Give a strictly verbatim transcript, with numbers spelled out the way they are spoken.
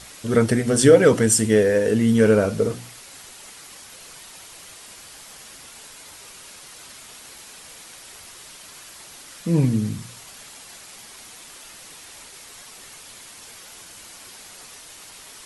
durante l'invasione o pensi che li ignorerebbero? Mm,